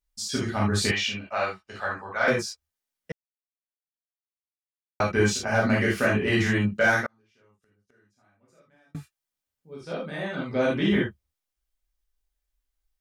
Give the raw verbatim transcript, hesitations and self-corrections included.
to the conversation of the carnivore diets. About this, I have my good friend Adrian back on the show for the third time. What's up, man? What's up, man? I'm glad to be here.